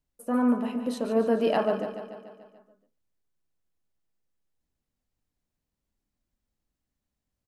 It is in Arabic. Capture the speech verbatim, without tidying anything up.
بس انا ما بحبش الرياضة دي ابدا.